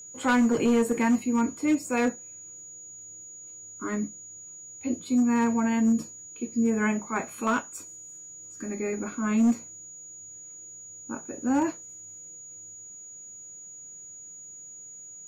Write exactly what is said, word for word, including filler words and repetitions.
triangle ears again if you want to. So I'm pinching there one end, keeping the other end quite flat. It's going to go behind that bit there.